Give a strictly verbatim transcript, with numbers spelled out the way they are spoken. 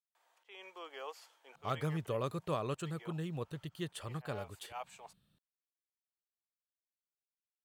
ଆଗାମୀ ଦଳଗତ ଆଲୋଚନାକୁ ନେଇ ମୋତେ ଟିକିଏ ଛନକା ଲାଗୁଛି।